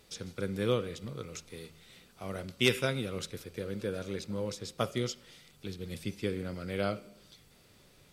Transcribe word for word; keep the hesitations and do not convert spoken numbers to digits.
Los emprendedores, ¿no?, de los que ahora empiezan y a los que efectivamente darles nuevos espacios les beneficia de una manera